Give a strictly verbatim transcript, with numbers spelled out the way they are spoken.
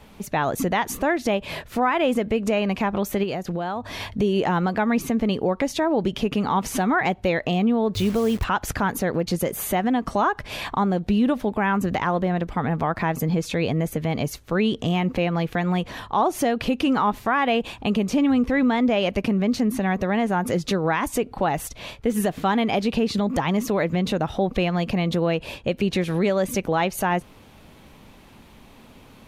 ballot. So that's Thursday. Friday's a big day in the capital city as well. The uh, Montgomery Symphony Orchestra will be kicking off summer at their annual Jubilee Pops concert, which is at seven o'clock on the beautiful grounds of the Alabama Department of Archives and History. And this event is free and family friendly. Also kicking off Friday and continuing through Monday at the Convention Center at the Renaissance is Jurassic Quest. This is a fun and educational dinosaur adventure the whole family can enjoy. It features realistic life-size